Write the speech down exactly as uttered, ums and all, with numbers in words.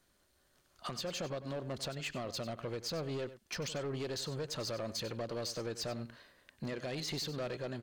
Անցյալ շաբաթ նոր մրցանիշը արձանագրվեցավ, երբ չորս հարյուր երեսունվեց հազար անձեր պատվաստվեցան։ Ներկայիս հիսուն տարեկան